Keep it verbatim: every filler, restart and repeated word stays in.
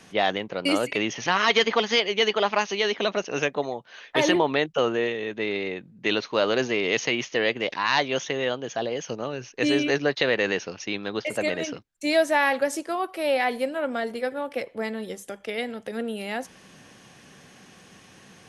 ya adentro, Sí, ¿no? Que sí. dices, ah, ya dijo la serie, ya dijo la frase, ya dijo la frase. O sea, como ese Al- momento de, de, de los jugadores de ese Easter egg de, ah, yo sé de dónde sale eso, ¿no? Es, es, es, es sí. lo chévere de eso, sí, me gusta Es que también me- eso. sí, o sea, algo así como que alguien normal diga como que, bueno, ¿y esto qué? No tengo ni ideas.